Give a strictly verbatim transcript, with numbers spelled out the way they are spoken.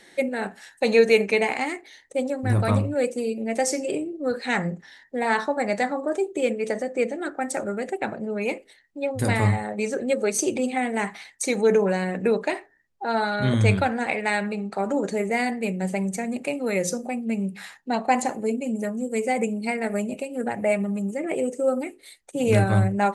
Nên là phải nhiều tiền cái đã. Thế nhưng mà Dạ có những vâng. người thì người ta suy nghĩ ngược hẳn, là không phải người ta không có thích tiền, vì thật ra tiền rất là quan trọng đối với tất cả mọi người ấy. Nhưng Dạ vâng. mà ví dụ như với chị đi ha, là chỉ vừa đủ là được á. Ờ, thế Ừ. còn lại là mình có đủ thời gian để mà dành cho những cái người ở xung quanh mình mà quan trọng với mình, giống như với gia đình hay là với những cái người bạn bè mà mình rất là yêu thương ấy, thì Dạ ờ, vâng. nó